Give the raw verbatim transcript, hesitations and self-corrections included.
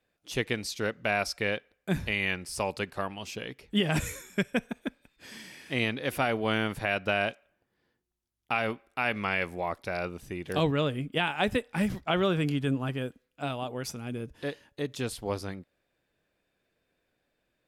chicken strip basket and salted caramel shake. Yeah. And if I wouldn't have had that, I I might have walked out of the theater. Oh, really? Yeah, I think I I really think you didn't like it a lot worse than I did. It it just wasn't.